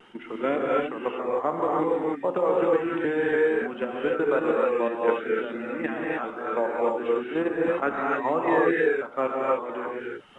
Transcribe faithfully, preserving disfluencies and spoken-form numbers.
شدن شده هم با توجه به اینکه مجوز برای بازگشت رسمی هم از راه داده شده هزینه‌های سفر